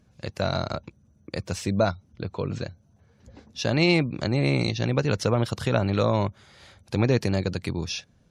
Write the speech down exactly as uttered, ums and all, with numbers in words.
את, ה, את הסיבה לכל זה. שאני, אני, שאני באתי לצבא מחתחילה, אני לא, תמיד הייתי נגד הכיבוש.